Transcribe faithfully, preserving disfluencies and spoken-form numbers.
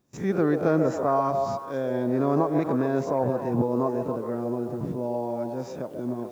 See the return the stuffs and you know not make a mess all over the table, not litter the ground, not litter the floor, just help them out.